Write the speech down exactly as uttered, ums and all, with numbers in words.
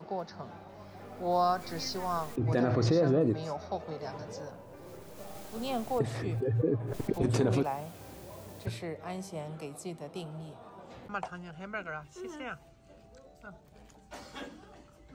过程，我只希望我的人生没有后悔两个字。不念过去，不知未来，这是安贤给自己的定义。妈尝尝黑面儿啊，谢谢啊。嗯